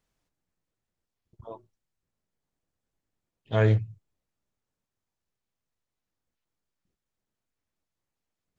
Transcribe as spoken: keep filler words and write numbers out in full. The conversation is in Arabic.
آه. ايوه.